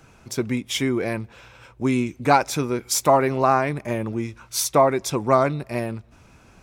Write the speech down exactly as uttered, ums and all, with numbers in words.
to beat Chew, and we got to the starting line and we started to run, and